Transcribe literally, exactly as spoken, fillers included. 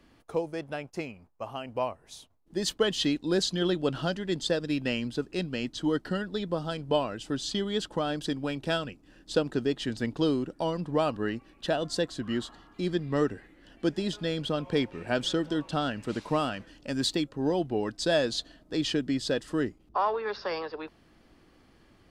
COVID nineteen behind bars. This spreadsheet lists nearly one hundred seventy names of inmates who are currently behind bars for serious crimes in Wayne County. Some convictions include armed robbery, child sex abuse, even murder. But these names on paper have served their time for the crime, and the state parole board says they should be set free. All we were saying is that we